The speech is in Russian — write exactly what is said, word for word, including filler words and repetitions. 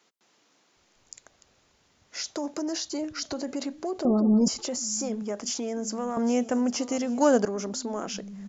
что подожди что-то перепутала мне сейчас семь я точнее назвала мне это мы четыре года дружим с машей